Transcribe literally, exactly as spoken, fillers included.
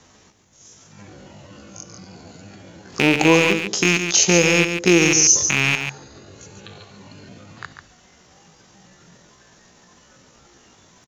Горький чай песня.